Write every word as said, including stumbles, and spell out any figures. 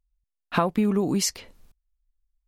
Havbiologisk.